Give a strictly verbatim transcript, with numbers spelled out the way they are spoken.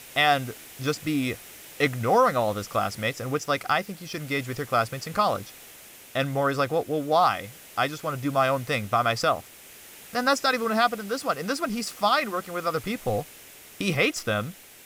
and just be ignoring all of his classmates, and Whit's like, I think you should engage with your classmates in college. And Maury's like, well, well, why? I just want to do my own thing by myself. And that's not even what happened in this one. In this one, he's fine working with other people. He hates them,